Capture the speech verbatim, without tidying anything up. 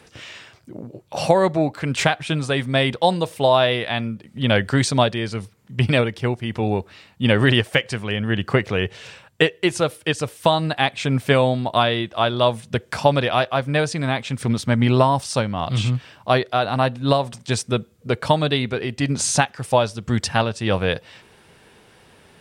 horrible contraptions they've made on the fly, and you know, gruesome ideas of being able to kill people, you know, really effectively and really quickly. It, it's a it's a fun action film. I I love the comedy. I, I've never seen an action film that's made me laugh so much. Mm-hmm. I, I and I loved just the the comedy, but it didn't sacrifice the brutality of it.